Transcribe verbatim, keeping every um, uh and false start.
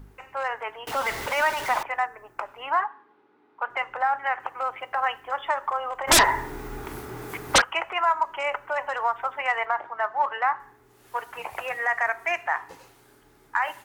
del delito de prevaricación administrativa contemplado en el artículo doscientos veintiocho del Código Penal. ¿Por qué estimamos que esto es vergonzoso y además una burla? Porque si en la carpeta hay